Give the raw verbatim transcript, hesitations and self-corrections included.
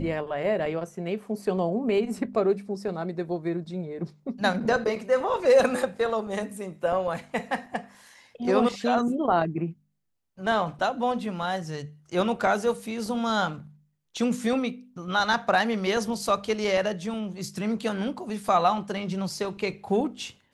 ela era, eu assinei, funcionou um mês e parou de funcionar, me devolveram o dinheiro. Não, ainda bem que devolveram, né? Pelo menos então. Eu, eu no achei caso... um milagre. Não, tá bom demais. Eu, no caso, eu fiz uma... Tinha um filme na, na Prime mesmo, só que ele era de um streaming que eu nunca ouvi falar, um trem de não sei o que, Cult.